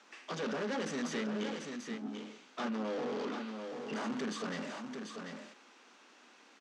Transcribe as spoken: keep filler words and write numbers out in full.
あ、じゃあ誰々先生に先生にあのあのなんていうんですかねなんていうんですかね